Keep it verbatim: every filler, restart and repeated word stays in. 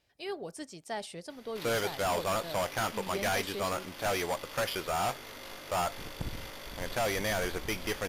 因为我自己在学这么多语言 service valves on it, so I can't put my gauges on it and tell you what the pressures are. But I can tell you now, there's a big difference